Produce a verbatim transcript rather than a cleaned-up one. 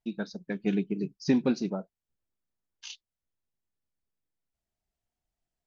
नहीं कर सकते अकेले के लिए, सिंपल सी बात।